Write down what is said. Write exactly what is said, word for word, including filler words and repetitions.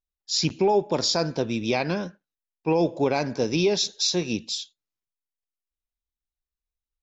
Si plou per Santa Bibiana, plou quaranta dies seguits.